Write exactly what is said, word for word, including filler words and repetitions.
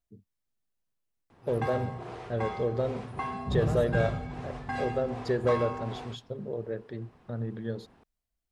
Oradan evet oradan Ceza'yla oradan Ceza'yla tanışmıştım. O rap'i hani biliyorsun.